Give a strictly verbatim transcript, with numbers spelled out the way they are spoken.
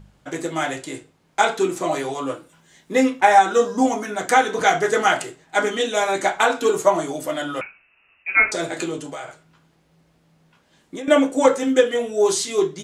bete maleke altol fa yo wolon ning aya lo lu min na kali buka bete make abe min la ka altol fa yo fa na lo sal hakilo tuba ni nam ko timbe min wosi o